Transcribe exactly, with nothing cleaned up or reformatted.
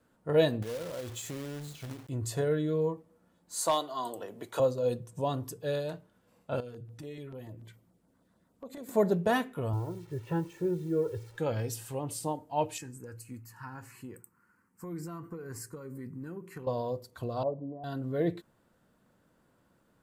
Render, I choose interior sun only because I want a, a day render. Okay, for the background, you can choose your skies from some options that you have here. For example, a sky with no cloud, cloudy and very